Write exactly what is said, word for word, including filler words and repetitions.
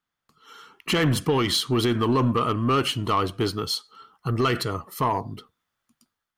James Boyce was in the lumber and merchandise business, and later farmed.